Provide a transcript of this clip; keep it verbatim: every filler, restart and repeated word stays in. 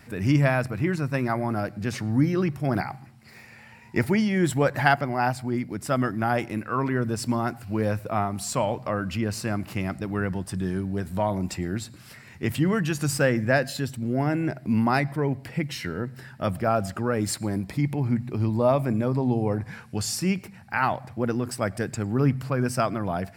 that he has. But here's the thing I want to just really point out. If we use what happened last week with Summer Ignite and earlier this month with um, SALT, our G S M camp that we're able to do with volunteers, if you were just to say that's just one micro picture of God's grace when people who, who love and know the Lord will seek out what it looks like to, to really play this out in their life,